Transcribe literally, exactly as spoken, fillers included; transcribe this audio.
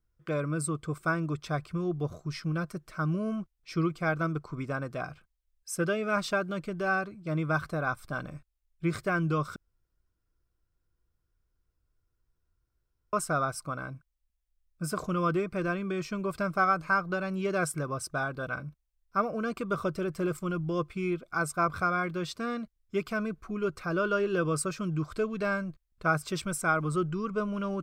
قرمز و تفنگ و چکمه و با خشونت تموم شروع کردن به کوبیدن در. صدای وحشتناک در یعنی وقت رفتنه. ریختن داخل لباس عوض کنن. مثل خانواده پدرین بهشون گفتن فقط حق دارن یه دست لباس بردارن. اما اونا که به خاطر تلفن باپیر از قبل خبر داشتن، یه کمی پول و طلا لای لباساشون دوخته بودن تا از چشم سربازا دور بمونه و